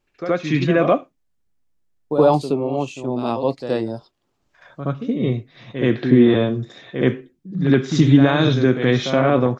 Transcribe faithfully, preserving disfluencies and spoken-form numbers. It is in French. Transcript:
Toi, tu vis là-bas? Ouais, en ce moment, je suis au Maroc d'ailleurs. OK. Et puis, euh, et le petit village de pêcheurs, donc